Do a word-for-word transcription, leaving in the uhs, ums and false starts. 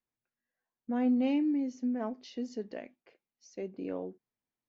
“My name is Melchizedek,” said the old